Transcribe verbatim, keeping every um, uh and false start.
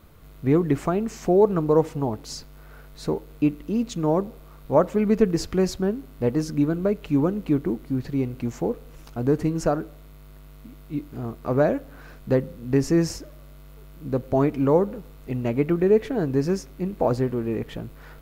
we have defined four number of nodes. So at each node, what will be the displacement? That is given by Q one, Q two, Q three and Q four. Other things are uh, aware that this is the point load in negative direction and this is in positive direction.